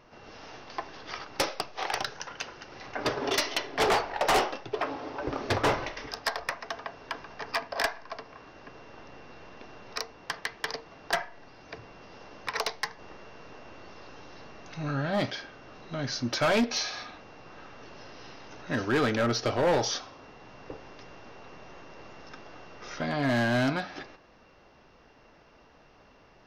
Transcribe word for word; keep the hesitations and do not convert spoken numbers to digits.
Alright, nice and tight. I really noticed the holes. Fan.